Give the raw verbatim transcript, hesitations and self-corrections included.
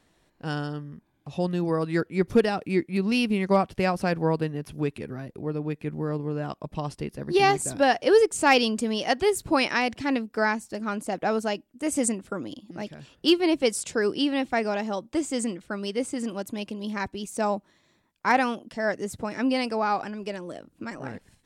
um, a whole new world. You're you're put out. You you leave and you go out to the outside world, and it's wicked, right? We're the wicked world without apostates. Everything. Yes, like that. But it was exciting to me. At this point, I had kind of grasped the concept. I was like, "This isn't for me." Like, okay. Even if it's true, even if I go to hell, this isn't for me. This isn't what's making me happy. So, I don't care at this point. I'm gonna go out and I'm gonna live my life. Right.